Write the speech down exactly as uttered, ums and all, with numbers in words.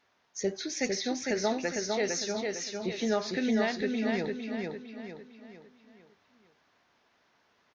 Cette sous-section présente la situation des finances communales de Cugno.